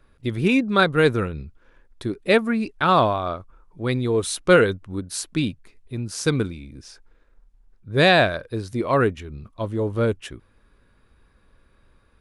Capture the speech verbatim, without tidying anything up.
Give heed, my brethren, to every hour when your spirit would speak in similes. There is the origin of your virtue.